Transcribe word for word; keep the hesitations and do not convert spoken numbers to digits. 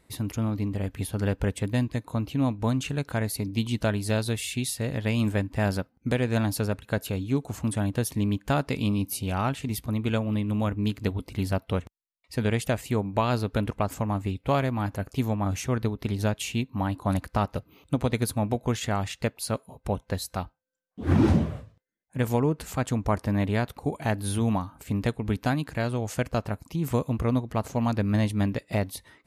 într-unul dintre episoadele precedente, continuă băncile care se digitalizează și se reinventează. B R D lansează aplicația You cu funcționalități limitate inițial și disponibile unui număr mic de utilizatori. Se dorește a fi o bază pentru platforma viitoare, mai atractivă, mai ușor de utilizat și mai conectată. Nu pot decât să mă bucur și aștept să o pot testa. Revolut face un parteneriat cu Adzuma. Fintech-ul britanic creează o ofertă atractivă împreună cu platforma de management de ads,